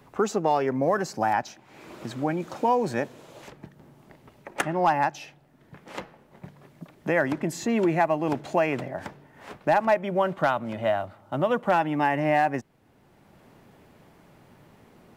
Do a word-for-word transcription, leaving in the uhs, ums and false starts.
First of all, your mortise latch is when you close it and latch, there, you can see we have a little play there. That might be one problem you have. Another problem you might have is